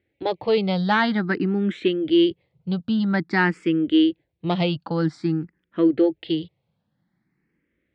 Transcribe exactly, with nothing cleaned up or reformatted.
ꯃꯈꯣꯏꯅ ꯂꯥꯏꯔꯕ ꯏꯃꯨꯡꯁꯤꯡꯒꯤ ꯅꯨꯄꯤꯃꯆꯥꯁꯤꯡꯒꯤ ꯃꯍꯩꯀꯣꯜꯁꯤꯡ ꯍꯧꯗꯣꯛꯈꯤ꯫